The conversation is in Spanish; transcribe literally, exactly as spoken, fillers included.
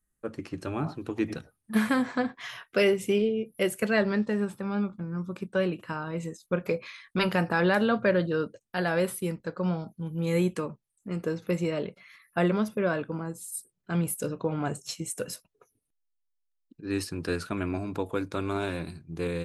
platiquito más, un poquito. Pues sí, es que realmente esos temas me ponen un poquito delicada a veces, porque me encanta hablarlo, pero yo a la vez siento como un miedito. Entonces, pues sí, dale, hablemos, pero algo más amistoso, como más chistoso. Listo, entonces cambiamos un poco el tono de, de